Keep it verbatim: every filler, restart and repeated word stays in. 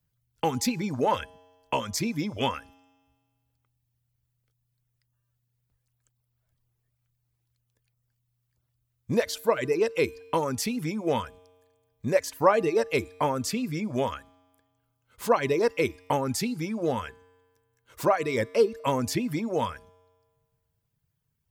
On T V One. On T V One. Next Friday at eight on T V One. Next Friday at eight on T V One. Friday at eight on T V One. Friday at eight on T V One.